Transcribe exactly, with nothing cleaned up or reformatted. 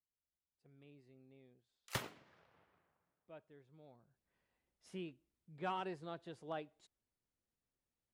It's amazing news. But there's more. See, God is not just light